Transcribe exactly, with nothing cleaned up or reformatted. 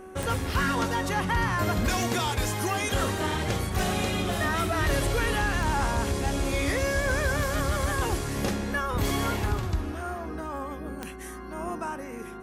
The power that you have. No God is greater. Nobody is greater than you. No, no, no, no, no, nobody.